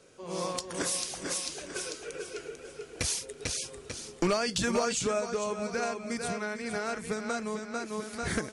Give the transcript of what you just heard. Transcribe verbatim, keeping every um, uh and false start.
اونایی که با شهدا بودن میتونن این حرف منو منو